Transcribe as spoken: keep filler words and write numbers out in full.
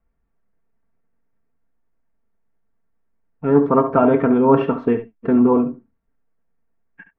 أنا اتفرجت عليه، كان اللي هو الشخصيتين دول.